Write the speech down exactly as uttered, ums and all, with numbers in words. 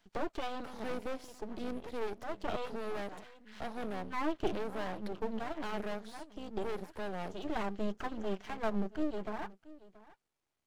tốt cho em Davis cũng tốt cho em nói chuyện về người con gái Aros chỉ làm vì công việc hay là một cái gì đó.